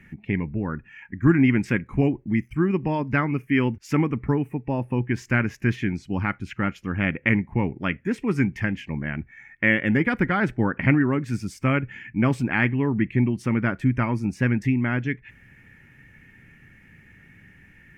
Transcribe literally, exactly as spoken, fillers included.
came aboard. Gruden even said, quote, "We threw the ball down the field. Some of the pro football focused statisticians will have to scratch their head," end quote. Like, this was intentional, man. And, and they got the guys for it. Henry Ruggs is a stud. Nelson Aguilar rekindled some of that two thousand seventeen magic.